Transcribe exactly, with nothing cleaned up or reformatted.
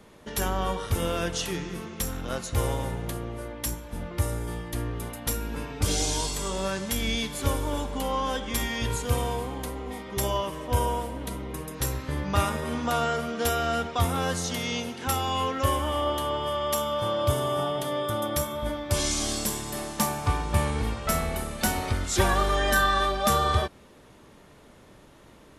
到何去何从？我和你走过雨，走过风，慢慢地把心靠拢。就让我